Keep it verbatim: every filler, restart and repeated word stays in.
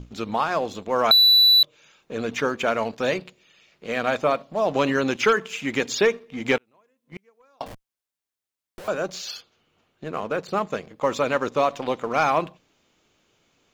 of miles of where I in the church, I don't think. And I thought, well, when you're in the church, you get sick, you get anointed, you get well. Boy, that's, you know, that's something. Of course, I never thought to look around.